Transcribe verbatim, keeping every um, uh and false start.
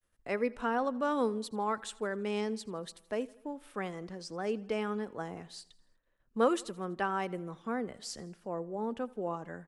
Every pile of bones marks where man's most faithful friend has laid down at last. Most of them died in the harness and for want of water.